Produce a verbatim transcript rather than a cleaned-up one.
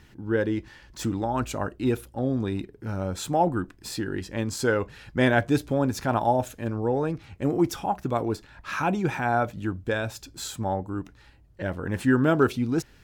ready to launch our If Only uh, small group series. And so, man, at this point, it's kind of off and rolling. And what we talked about was, how do you have your best small group ever? And if you remember, if you listen